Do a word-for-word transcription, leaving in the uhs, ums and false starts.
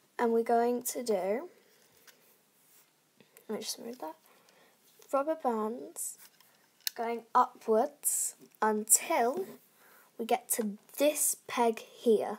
And we're going to do, let me just move that, rubber bands going upwards until we get to this peg here.